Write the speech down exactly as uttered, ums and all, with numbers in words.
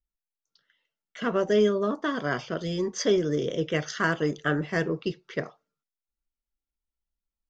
Cafodd aelod arall o'r un teulu ei garcharu am herwgipio.